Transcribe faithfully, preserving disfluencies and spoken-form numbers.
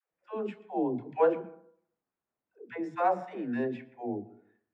Então, tipo, tu pode pensar assim, né, tipo